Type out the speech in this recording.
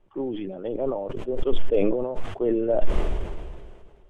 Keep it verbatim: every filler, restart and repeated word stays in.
inclusi la Lega Nord sostengono quel